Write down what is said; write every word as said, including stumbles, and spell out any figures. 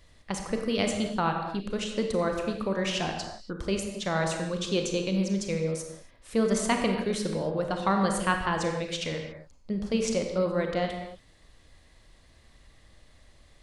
As quickly as he thought, he pushed the door three-quarters shut, replaced the jars from which he had taken his materials, filled a second crucible with a harmless haphazard mixture, and placed it over a dead